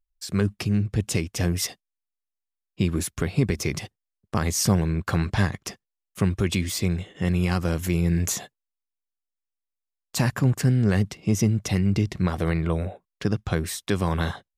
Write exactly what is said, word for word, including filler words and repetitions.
smoking potatoes. He was prohibited, by solemn compact, from producing any other viands. Tackleton led his intended mother-in-law to the post of honour.